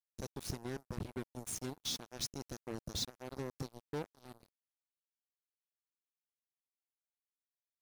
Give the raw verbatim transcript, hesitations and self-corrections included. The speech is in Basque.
Zatu zenean berriro ekin zion Sagastietako eta Sagardo Otegiko lanak.